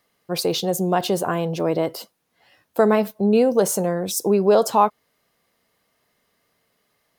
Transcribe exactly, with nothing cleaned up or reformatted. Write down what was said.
conversation as much as I enjoyed it. For my new listeners, we will talk